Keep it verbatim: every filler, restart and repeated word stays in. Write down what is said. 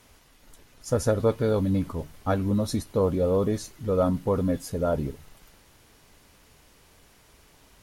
Sacerdote dominico, algunos historiadores lo dan por mercedario.